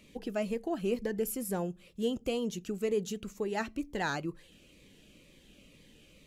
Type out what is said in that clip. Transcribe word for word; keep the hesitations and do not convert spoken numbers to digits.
o que vai recorrer da decisão e entende que o veredito foi arbitrário.